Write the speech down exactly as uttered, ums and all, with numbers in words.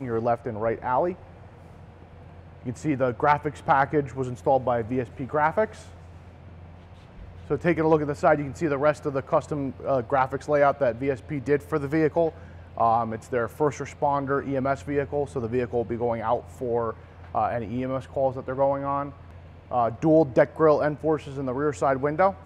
your left and right alley. You can see the graphics package was installed by V S P Graphics. So taking a look at the side, you can see the rest of the custom uh, graphics layout that V S P did for the vehicle. Um, it's their first responder E M S vehicle, so the vehicle will be going out for uh, any E M S calls that they're going on. Uh, dual deck grille end forces in the rear side window.